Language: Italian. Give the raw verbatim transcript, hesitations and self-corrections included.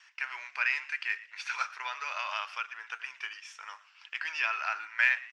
che avevo un parente che mi stava provando a, a far diventare interista, no? E quindi al, al me